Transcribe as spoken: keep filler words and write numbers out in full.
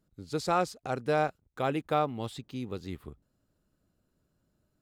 زٕساس اردہَ کالیٖکا موسیقی وٕظیٖفہٕ